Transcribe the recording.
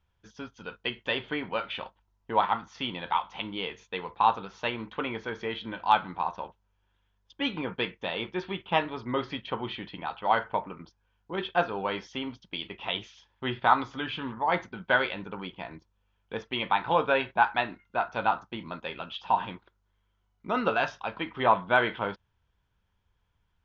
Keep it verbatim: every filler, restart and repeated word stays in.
visitors to the Big Day Three workshop, who I haven't seen in about ten years. They were part of the same twinning association that I've been part of. Speaking of Big Dave, this weekend was mostly troubleshooting our drive problems, which, as always, seems to be the case. We found the solution right at the very end of the weekend. This being a bank holiday, that meant that turned out to be Monday lunchtime. Nonetheless, I think we are very close